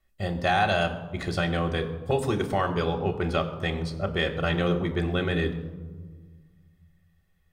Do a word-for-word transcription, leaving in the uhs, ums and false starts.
And data, because I know that hopefully the Farm Bill opens up things a bit, but I know that we've been limited